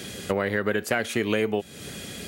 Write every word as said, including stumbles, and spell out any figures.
away here, but it's actually labeled